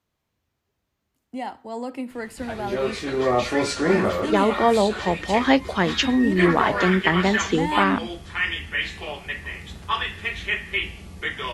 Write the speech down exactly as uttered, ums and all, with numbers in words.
Yeah, while looking for external validation. 有個老婆婆喺葵涌裕華徑等緊小巴。